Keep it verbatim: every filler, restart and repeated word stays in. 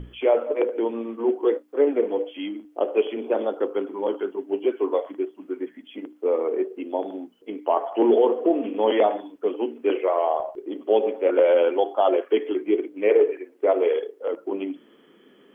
Și asta este un lucru extrem de nociv. Asta și înseamnă că pentru noi, pentru bugetul, va fi destul de dificil să estimăm impactul. Oricum, noi am căzut deja impozitele locale pe clădiri nerezidențiale cu un